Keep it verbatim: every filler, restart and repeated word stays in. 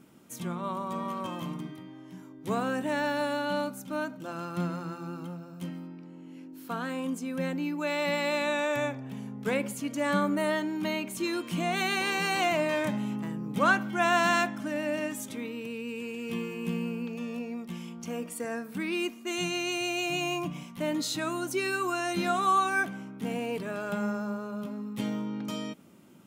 strong. What else but love finds you anywhere, breaks you down, then makes you care. And what reckless dream takes everything, then shows you what you're made of.